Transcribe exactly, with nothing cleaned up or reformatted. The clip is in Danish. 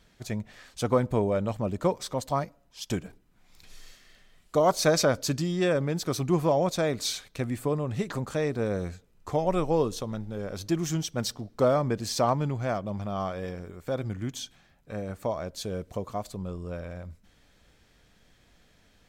så gå ind på nokmal punktum d k skråstreg støtte. Godt, Sasha. Til de mennesker, som du har fået overtalt, kan vi få nogle helt konkrete korte råd, som man, altså det du synes, man skulle gøre med det samme nu her, når man har øh, færdig med lyt, øh, for at øh, prøve kræfter med, øh,